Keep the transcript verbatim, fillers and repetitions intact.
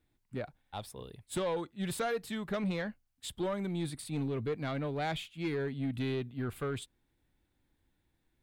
Yeah. Absolutely. So you decided to come here, exploring the music scene a little bit. Now, I know last year you did your first